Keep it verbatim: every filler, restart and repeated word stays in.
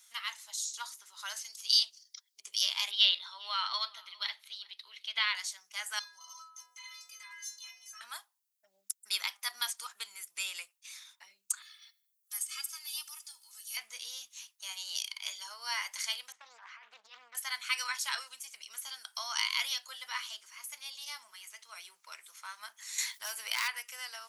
أنا عارفة الشخص فخلاص أنتِ إيه، بتبقي قارياه، اللي هو آه أنت دلوقتي بتقول كده علشان كذا، وآه أنت بتعمل كده علشان يعني فاهمة؟ إمم. بيبقى كتاب مفتوح بالنسبة لِك. أيوه. بس حاسة إن هي برضه بجد إيه، يعني اللي هو تخيلي مثلًا لو حد بيعمل مثلًا حاجة وحشة أوي وأنتِ تبقي مثلًا آه قارية كل بقى حاجة، فحاسة إن هي ليها مميزات وعيوب برضه فاهمة؟ اللي هو تبقي قاعدة كده اللي هو